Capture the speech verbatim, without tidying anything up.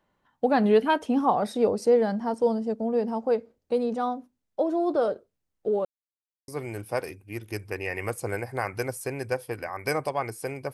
我感觉它挺好的，是有些人他做那些攻略，他会给你一张欧洲的。我نظر ان الفرق كبير جدا، يعني مثلا احنا عندنا السن ده في عندنا طبعا السن ده